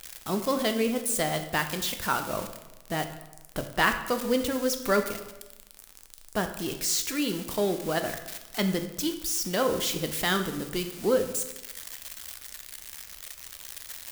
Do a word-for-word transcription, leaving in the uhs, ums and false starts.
Uncle Henry had said back in Chicago that the back of winter was broken, but the extreme cold weather and the deep snow she had found in the big woods